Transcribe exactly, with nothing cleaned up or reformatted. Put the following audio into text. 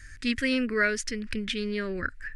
deeply engrossed in congenial work.